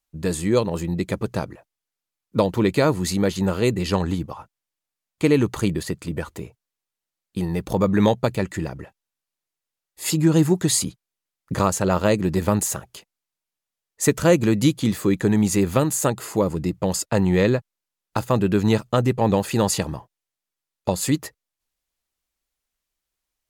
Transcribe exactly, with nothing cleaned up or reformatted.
d'azur dans une décapotable. Dans tous les cas, vous imaginerez des gens libres. Quel est le prix de cette liberté? Il n'est probablement pas calculable. Figurez-vous que si, grâce à la règle des vingt-cinq. Cette règle dit qu'il faut économiser vingt-cinq fois vos dépenses annuelles afin de devenir indépendant financièrement. Ensuite,